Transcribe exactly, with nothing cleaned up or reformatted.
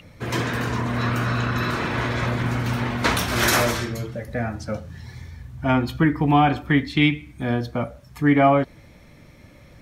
And it goes back down. So um, it's a pretty cool mod. It's pretty cheap. Uh, it's about three dollars.